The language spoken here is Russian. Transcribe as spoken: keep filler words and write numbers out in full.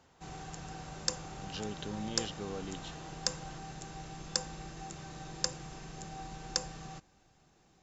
джой ты умеешь говорить